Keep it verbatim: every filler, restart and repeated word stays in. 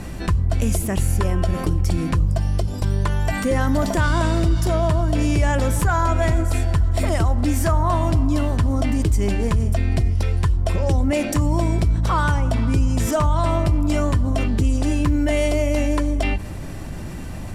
estar siempre contigo. Te amo tanto, ya lo sabes, e ho bisogno di te, come tu hai bisogno